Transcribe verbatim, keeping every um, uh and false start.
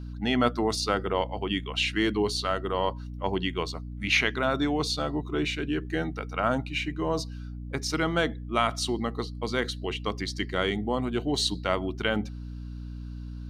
Németországra, ahogy igaz Svédországra, ahogy igaz a visegrádi országokra is egyébként, tehát ránk is igaz, egyszerűen meglátszódnak az, az export statisztikáinkban, hogy a hosszú távú trend